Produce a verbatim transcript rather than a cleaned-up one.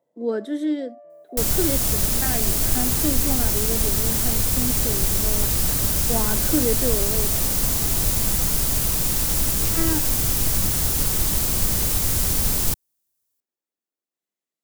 我就是我特别喜欢大雨，它最重要的一个点就是它的天气，我觉得哇，特别对我的胃口。它